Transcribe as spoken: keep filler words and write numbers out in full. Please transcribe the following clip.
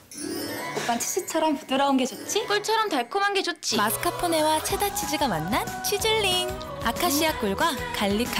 오빤 치즈처럼 부드러운 게 좋지? 꿀처럼 달콤한 게 좋지? 마스카포네와 체다 치즈가 만난 치즐링. 아카시아 꿀과 갈릭